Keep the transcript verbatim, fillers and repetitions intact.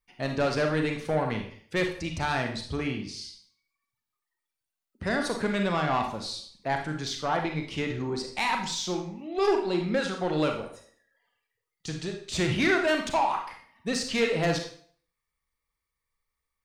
and does everything for me. fifty times, please. Parents will come into my office after describing a kid who is absolutely miserable to live with. To, to, to hear them talk, this kid has